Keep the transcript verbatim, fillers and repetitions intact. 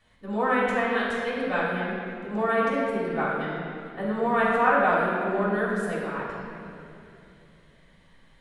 The more I tried not to think about him, the more I did think about him, and the more I thought about him, the more nervous I got.